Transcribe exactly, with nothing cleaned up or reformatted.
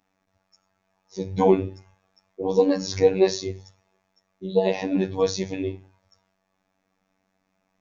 Teddun, wwḍen ad zekren asif. Yella iḥemmel-d wasif-nni.